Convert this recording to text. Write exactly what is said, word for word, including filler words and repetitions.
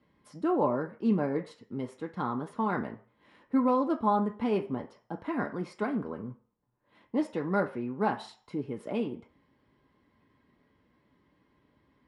door emerged Mister Thomas Harmon, who rolled upon the pavement, apparently strangling. Mister Murphy rushed to his aid.